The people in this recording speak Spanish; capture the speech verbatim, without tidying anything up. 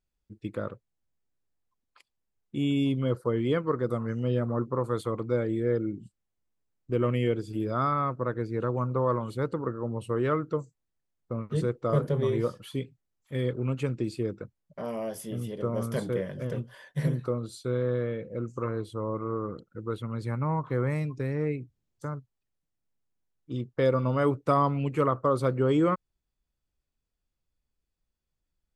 practicar. Y me fue bien porque también me llamó el profesor de ahí del, de la universidad para que siguiera jugando baloncesto, porque como soy alto, entonces ¿Sí? está, ¿Cuánto nos iba, mides? sí, eh, uno ochenta y siete. Ah, sí, sí, eres bastante Entonces, alto. en- entonces el profesor, el profesor me decía, no, que vente, hey, tal. Y, pero no me gustaban mucho las pausas. O sea, yo iba